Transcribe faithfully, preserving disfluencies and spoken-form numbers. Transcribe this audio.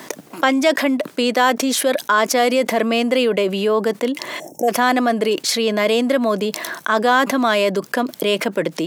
പഞ്ചഖണ്ഡ് പീതാധീശ്വർ ആചാര്യ ധർമ്മേന്ദ്രയുടെ വിയോഗത്തിൽ പ്രധാനമന്ത്രി ശ്രീ നരേന്ദ്രമോദി അഗാധമായ ദുഃഖം രേഖപ്പെടുത്തി.